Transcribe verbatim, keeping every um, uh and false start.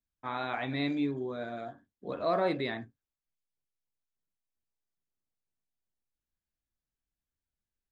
مع عمامي و... والقرايب يعني.